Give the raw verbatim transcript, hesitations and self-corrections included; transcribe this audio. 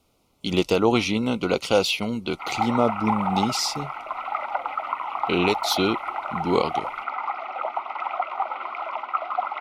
Il est à l'origine de la création de Klimabündnis Letzte Bürger.